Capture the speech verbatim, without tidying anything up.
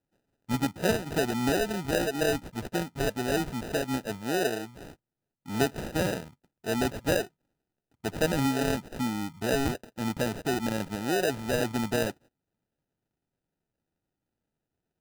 You could put it and say the notice that it makes the population segment of words look thin. It looks better. But someone who wants to build any kind of statement into words, that's going to bet